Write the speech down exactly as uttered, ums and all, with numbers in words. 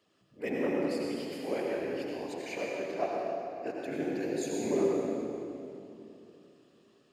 Wenn man das Licht vorher nicht ausgeschaltet hat, ertönt ein Summen.